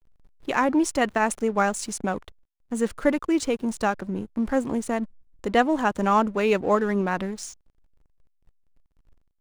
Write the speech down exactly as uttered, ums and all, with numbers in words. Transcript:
He eyed me steadfastly whilst he smoked, as if critically taking stock of me, and presently said, "The devil hath an odd way of ordering matters."